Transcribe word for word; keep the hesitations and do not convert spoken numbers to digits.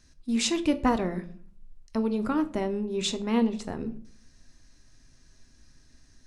You should get better, and when you got them, you should manage them.